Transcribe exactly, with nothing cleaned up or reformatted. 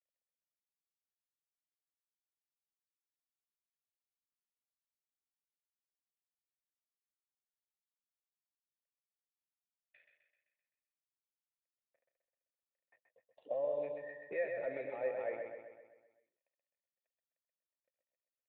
Um, yeah, I mean, I, I